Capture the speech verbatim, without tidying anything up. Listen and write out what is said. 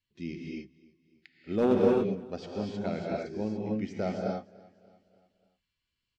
ότι λόγω των βασικών της χαρακτηριστικών η πίστα